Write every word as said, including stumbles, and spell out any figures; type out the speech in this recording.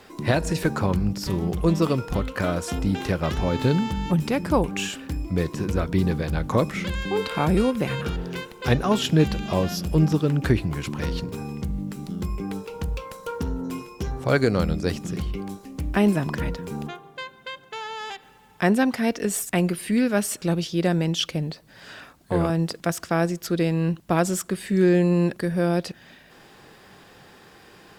Herzlich willkommen zu unserem Podcast Die Therapeutin und der Coach mit Sabine Werner-Kopsch und Hajo Werner. Ein Ausschnitt aus unseren Küchengesprächen. Folge neunundsechzig. Einsamkeit. Einsamkeit ist ein Gefühl, was, glaube ich, jeder Mensch kennt. Ja. Und was quasi zu den Basisgefühlen gehört.